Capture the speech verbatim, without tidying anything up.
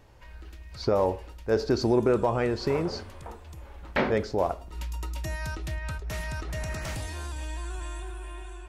So that's just a little bit of behind the scenes. Thanks a lot.